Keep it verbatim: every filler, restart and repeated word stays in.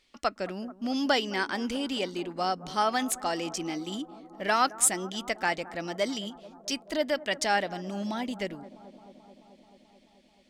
ನಿರ್ಮಾಪಕರು ಮುಂಬೈನ ಅಂಧೇರಿಯಲ್ಲಿರುವ ಭಾವನ್ಸ್ ಕಾಲೇಜಿನಲ್ಲಿ ರಾಕ್ ಸಂಗೀತ ಕಾರ್ಯಕ್ರಮದಲ್ಲಿ ಚಿತ್ರದ ಪ್ರಚಾರವನ್ನು ಮಾಡಿದರು.